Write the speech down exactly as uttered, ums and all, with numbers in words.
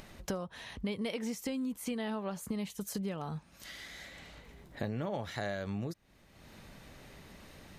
To ne- neexistuje nic jiného vlastně, než to, co dělá. No, mu...